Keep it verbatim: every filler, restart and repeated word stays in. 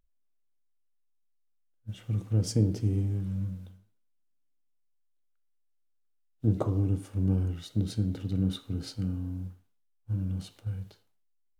Vais procurar sentir um calor a formar-se no centro do nosso coração ou no nosso peito.